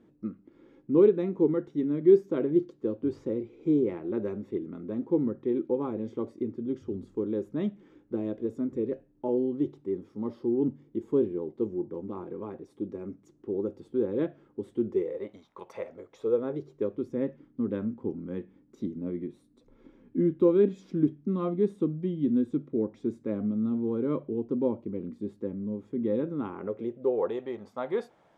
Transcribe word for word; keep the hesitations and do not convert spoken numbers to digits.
Når den kommer tiende august, så er det viktig at du ser hele den filmen. Den kommer til å være en slags introduksjonsforelesning, der jeg presenterer all viktig informasjon i forhold til hvordan det er å være student på dette studere, og studere I K T-MOOC. Så den er viktig at du ser når den kommer tiende august. Utover slutten av august så begynner supportsystemene våre og tilbakemeldingssystemene å fungere. Den er nok litt dårlig I begynnelsen av august,